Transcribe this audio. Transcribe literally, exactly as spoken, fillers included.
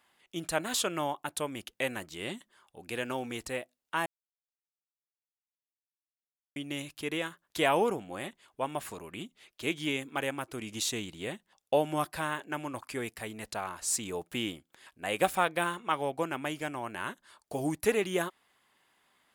International Atomic Energy ugire no umite ine kiria kia urumwe wa mabũrũri kegie maria maturigicĩirie o mwaka na muno kioikaine ta C O P na igabanga magongona maiganona kuhutĩrĩria